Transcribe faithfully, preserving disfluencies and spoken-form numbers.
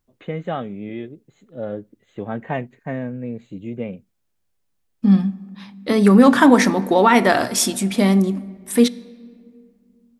偏向于呃喜欢看看那个喜剧电影。嗯，呃，有没有看过什么国外的喜剧片？你非常